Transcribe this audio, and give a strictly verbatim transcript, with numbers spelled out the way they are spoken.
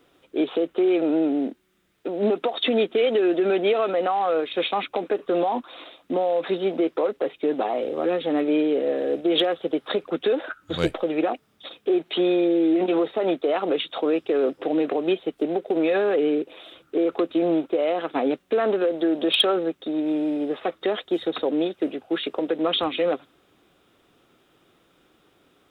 Et c'était une opportunité de, de me dire maintenant je change complètement mon fusil d'épaule parce que bah voilà j'en avais euh, déjà c'était très coûteux tous ouais. ces produits-là. Et puis au niveau sanitaire, bah, j'ai trouvé que pour mes brebis c'était beaucoup mieux et et côté immunitaire, enfin il y a plein de, de, de choses qui, de facteurs qui se sont mis que du coup j'ai complètement changé ma